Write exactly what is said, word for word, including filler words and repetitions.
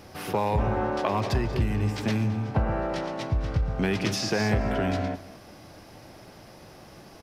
Fall, I'll take anything, make it saccharine.